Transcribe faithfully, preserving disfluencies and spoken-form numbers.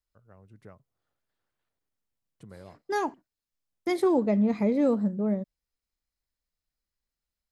然后就这样就没了。那但是我感觉还是有很多人